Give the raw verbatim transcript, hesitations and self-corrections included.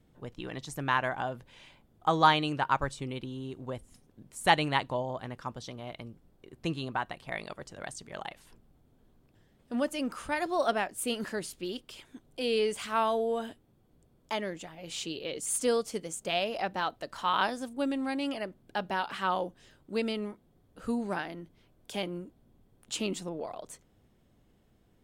with you. And it's just a matter of aligning the opportunity with setting that goal and accomplishing it and thinking about that carrying over to the rest of your life. And what's incredible about seeing her speak is how energized she is still to this day about the cause of women running and about how women who run can change the world.